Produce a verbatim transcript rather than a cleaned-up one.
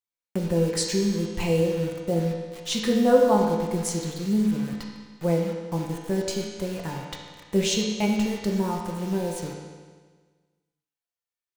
And though extremely pale and thin, she could no longer be considered an invalid, when, on the thirtieth day out, their ship entered the mouth of the Mersey.